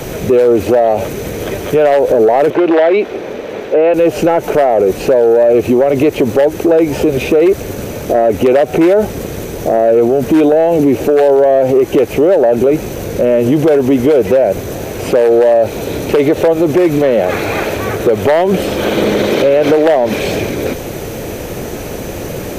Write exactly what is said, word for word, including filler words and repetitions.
There's, uh, you know, a lot of good light, and it's not crowded. So uh, if you want to get your boat legs in shape, uh, get up here. Uh, it won't be long before uh, it gets real ugly, and you better be good then. So uh, take it from the big man, the bumps and the lumps.